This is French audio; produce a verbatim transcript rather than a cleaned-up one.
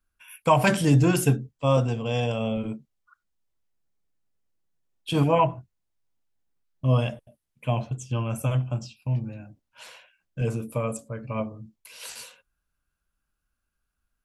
En fait, les deux, c'est pas des vrais. euh, Tu vois? Ouais. Qu'en fait, il y en a cinq principaux, mais euh, c'est pas, c'est pas grave.